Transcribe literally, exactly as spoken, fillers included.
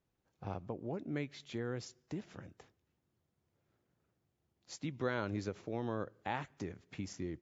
Uh, but what makes Jairus different? Steve Brown, he's a former active P C A